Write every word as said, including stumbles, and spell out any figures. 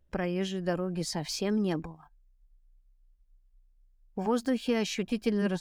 проезжей дороги совсем не было. В воздухе ощутительно